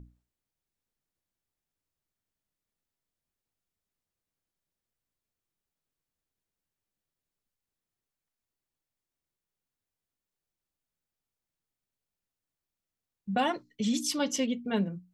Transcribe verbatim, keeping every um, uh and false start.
Ben hiç maça gitmedim.